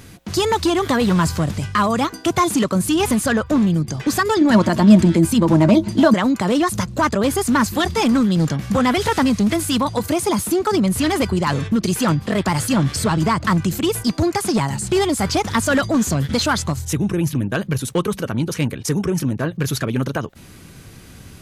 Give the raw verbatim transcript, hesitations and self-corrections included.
¿Quién no quiere un cabello más fuerte? Ahora, ¿qué tal si lo consigues en solo un minuto? Usando el nuevo tratamiento intensivo Bonabel, logra un cabello hasta cuatro veces más fuerte en un minuto. Bonabel Tratamiento Intensivo ofrece las cinco dimensiones de cuidado: nutrición, reparación, suavidad, antifrizz y puntas selladas. Pídelo en sachet a solo un sol, de Schwarzkopf. Según prueba instrumental versus otros tratamientos Henkel. Según prueba instrumental versus cabello no tratado.